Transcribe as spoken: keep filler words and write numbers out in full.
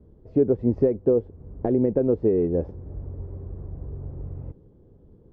y otros insectos alimentándose de ellas.